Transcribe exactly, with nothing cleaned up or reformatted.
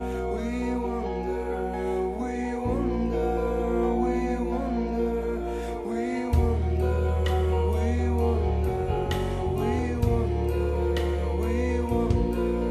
We wonder, we wonder, we wonder, we wonder, we wonder, we wonder, we wonder.